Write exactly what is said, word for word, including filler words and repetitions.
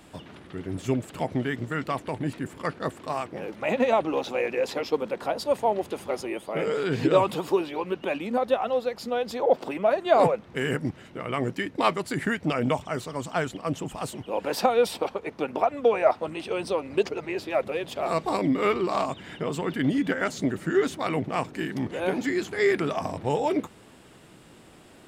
Wer den Sumpf trockenlegen will, darf doch nicht die Frösche fragen. Ja, ich meine ja bloß, weil der ist ja schon mit der Kreisreform auf die Fresse gefallen. Äh, ja. ja, und die Fusion mit Berlin hat der Anno sechsundneunzig auch prima hingehauen. Ja, eben. Der lange Dietmar wird sich hüten, ein noch heißeres Eisen anzufassen. Ja, besser ist, ich bin Brandenburger und nicht irgend so ein mittelmäßiger Deutscher. Aber Müller, er sollte nie der ersten Gefühlswallung nachgeben, äh. denn sie ist edel, aber und...